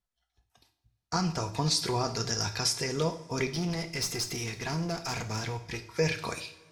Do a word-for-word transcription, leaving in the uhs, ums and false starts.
Antaŭ konstruado de la kastelo origine estis tie granda arbaro pri kverkoj.